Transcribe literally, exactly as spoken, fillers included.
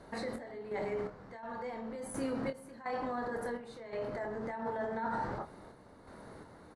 झालेली आहेत. त्यामध्ये M P S C U P S C हा एक महत्त्वाचा विषय आहे. त्या त्या मुलांना